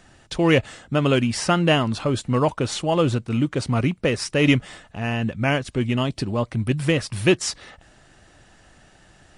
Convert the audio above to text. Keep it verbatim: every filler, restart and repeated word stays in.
Victoria, Mamelodi Sundowns host Morocco Swallows at the Lucas Maripe Stadium, and Maritzburg United welcome Bidvest Wits